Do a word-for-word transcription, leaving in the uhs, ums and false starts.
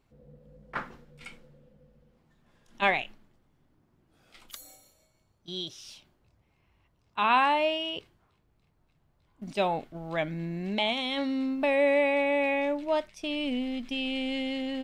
Alright. Yeesh. I don't remember what to do.